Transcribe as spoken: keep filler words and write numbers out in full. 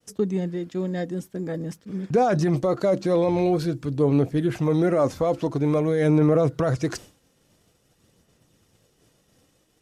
Studia în regiunea din stânga Nestrului. Da, din păcate eu l-am auzit pe domnul Filip și m-a mirat faptul că dumnealui a enumerat practic